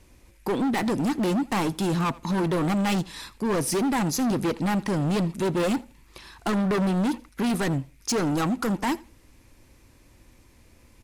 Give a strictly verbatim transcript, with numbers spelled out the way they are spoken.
cũng đã được nhắc đến tại kỳ họp hồi đầu năm nay của Diễn đàn Doanh nghiệp Việt Nam thường niên vê bê ép. Ông Dominic Riven, trưởng nhóm công tác